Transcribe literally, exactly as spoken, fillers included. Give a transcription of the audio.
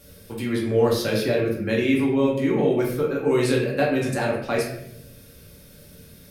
view is more associated with the medieval worldview, or with, or is it that means it's out of place?